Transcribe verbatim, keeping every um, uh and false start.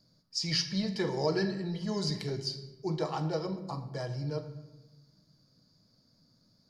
Sie spielte Rollen in Musicals, unter anderem am Berliner